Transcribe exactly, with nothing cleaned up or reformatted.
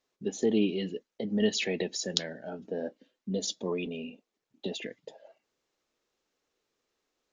The city is administrative center of the Nisporeni District.